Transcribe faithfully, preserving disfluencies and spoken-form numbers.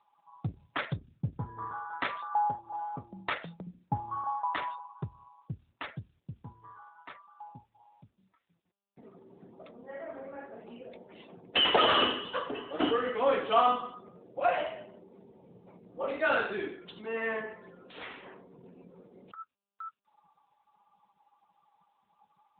Where are you going, Tom? What? What are you gonna do? Man.